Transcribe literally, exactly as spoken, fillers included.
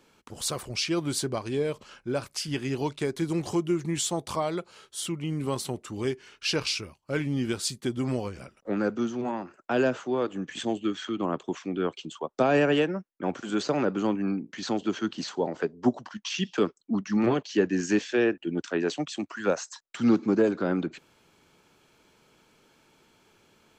Pour s'affranchir de ces barrières, l'artillerie roquette est donc redevenue centrale, souligne Vincent Touré, chercheur à l'Université de Montréal. On a besoin à la fois d'une puissance de feu dans la profondeur qui ne soit pas aérienne, mais en plus de ça, on a besoin d'une puissance de feu qui soit en fait beaucoup plus cheap, ou du moins qui a des effets de neutralisation qui sont plus vastes. Tout notre modèle quand même depuis